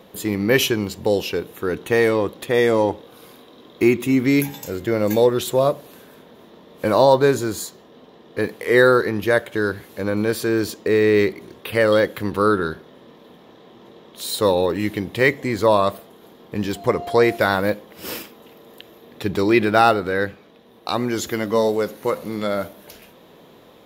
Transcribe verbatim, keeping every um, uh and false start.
It's emissions bullshit for a Teo Teo A T V. I was doing a motor swap, and all it is is an air injector, and then this is a catalytic converter. So you can take these off and just put a plate on it to delete it out of there. I'm just gonna go with putting the